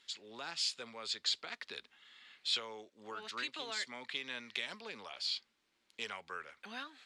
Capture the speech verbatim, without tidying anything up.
less than was expected. So we're well, drinking, smoking, and gambling less in Alberta. Well,